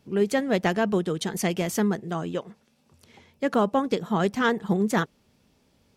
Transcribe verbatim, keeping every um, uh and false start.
呂真為大家報道詳細嘅新聞內容。一個邦迪海灘恐襲，